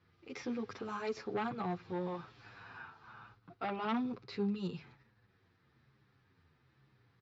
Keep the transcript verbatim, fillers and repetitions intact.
It looked like one of uh, alarm to me.